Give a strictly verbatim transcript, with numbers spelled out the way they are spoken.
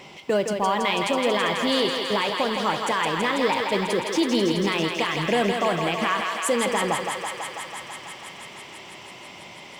โดยเฉพาะในช่วงเวลาที่หลายคนถอดใจนั่นแหละเป็นจุดที่ดีในการเริ่มต้นนะคะซึ่งอาจารย์บอก